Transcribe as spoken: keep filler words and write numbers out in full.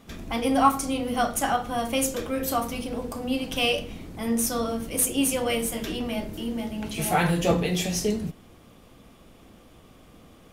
And in the afternoon we helped set up a Facebook group so after we can all communicate and sort of, it's an easier way instead of email, emailing each other. Do you find her job interesting?